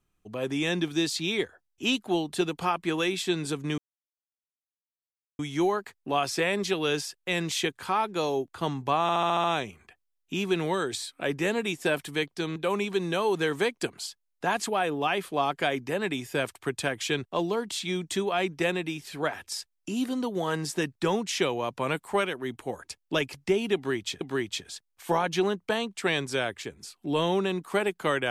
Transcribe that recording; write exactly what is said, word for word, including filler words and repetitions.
by the end of this year, equal to the populations of New York, Los Angeles, and Chicago combined. Even worse, identity theft victims don't even know they're victims. That's why LifeLock Identity Theft Protection alerts you to identity threats, even the ones that don't show up on a credit report, like data breaches, breaches, fraudulent bank transactions, loan and credit card